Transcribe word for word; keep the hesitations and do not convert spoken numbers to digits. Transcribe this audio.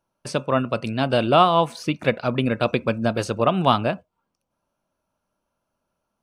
பேச போகிறோன்னு பார்த்தீங்கன்னா த லா ஆஃப் சீக்ரெட் அப்படிங்கிற டாபிக் பற்றி தான் பேச போகிறோம். வாங்க.